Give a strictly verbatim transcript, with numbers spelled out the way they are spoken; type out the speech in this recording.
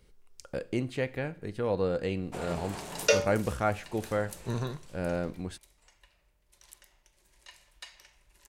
uh, inchecken. Weet je wel, we hadden één uh, hand ruim bagagekoffer. Mm-hmm. Uh, moest